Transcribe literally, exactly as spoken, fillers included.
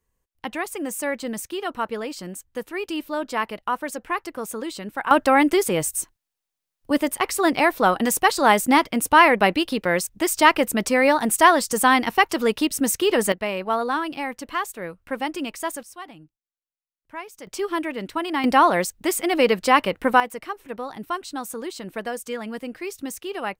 Addressing the surge in mosquito populations, the three D Flow jacket offers a practical solution for outdoor enthusiasts. With its excellent airflow and a specialized net inspired by beekeepers, this jacket's material and stylish design effectively keeps mosquitoes at bay while allowing air to pass through, preventing excessive sweating. Priced at two hundred twenty-nine dollars, this innovative jacket provides a comfortable and functional solution for those dealing with increased mosquito activity.